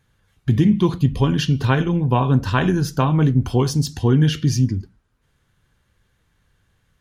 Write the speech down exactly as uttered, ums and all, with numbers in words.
Bedingt durch die polnischen Teilungen waren Teile des damaligen Preußens polnisch besiedelt.